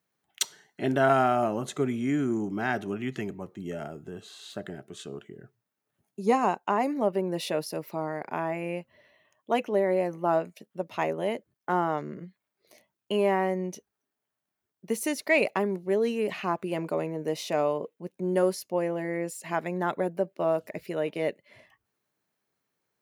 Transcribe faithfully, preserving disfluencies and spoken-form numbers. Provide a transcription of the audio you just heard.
And uh let's go to you, Mads. What do you think about the uh this second episode here? Yeah, I'm loving the show so far. I like Larry, I loved the pilot. Um and this is great. I'm really happy I'm going into this show with no spoilers, having not read the book. I feel like it